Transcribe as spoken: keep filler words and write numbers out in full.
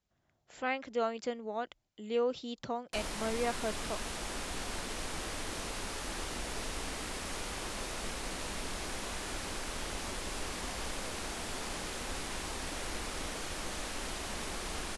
Frank Dorrington Ward, Leo Hee Tong, and Maria Hertogh.